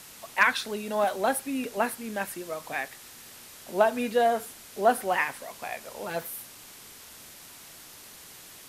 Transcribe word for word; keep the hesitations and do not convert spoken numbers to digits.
Actually, you know what? Let's be let's be messy real quick. Let me just let's laugh real quick. Let's